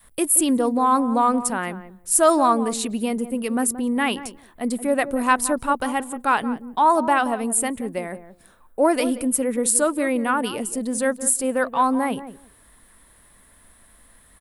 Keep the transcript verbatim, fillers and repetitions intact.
It seemed a long, long time, so long that she began to think it must be night, and to fear that perhaps her papa had forgotten all about having sent her there, or that he considered her so very naughty as to deserve to stay there all night.